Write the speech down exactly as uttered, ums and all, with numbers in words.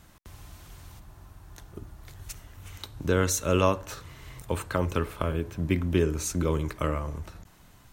There's a lot of counterfeit big bills going around.